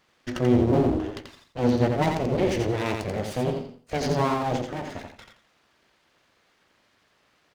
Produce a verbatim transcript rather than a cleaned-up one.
free movement is the recognition accuracy is law is perfect.